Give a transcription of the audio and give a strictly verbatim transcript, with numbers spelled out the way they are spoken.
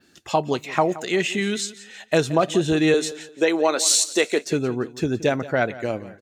public health issues as much as it is they want to stick it to the to the Democratic governor.